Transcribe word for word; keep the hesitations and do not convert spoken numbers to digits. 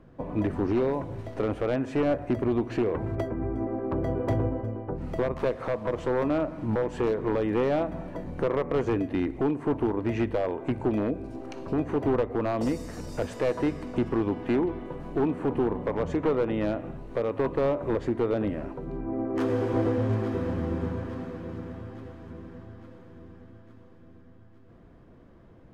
difusió, transferència i producció. L'Artec Hub Barcelona vol ser la idea que representi un futur digital i comú, un futur econòmic, estètic i productiu, un futur per la ciutadania, per a tota la ciutadania.